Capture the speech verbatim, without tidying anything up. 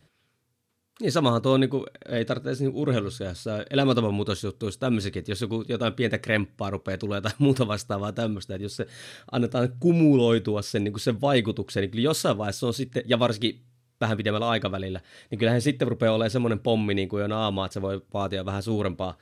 Niin samahan tuo niinku, ei tarvitse niinku urheilussa ja elämäntavan muutosjuttuissa tämmöisikin, että jos joku, jotain pientä kremppaa rupeaa tulee tai muuta vastaavaa tämmöistä, että jos se annetaan kumuloitua sen, niinku sen vaikutuksen, niin kyllä jossain vaiheessa on sitten, ja varsinkin vähän pidemmällä aikavälillä, niin kyllähän sitten rupeaa olemaan semmoinen pommi niin kuin jo naamaa, että se voi vaatia vähän suurempaa